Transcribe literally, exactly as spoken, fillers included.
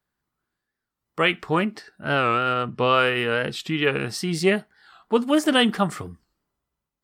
Breakpoint uh, by uh, Studio Anesthesia. What, where's the name come from?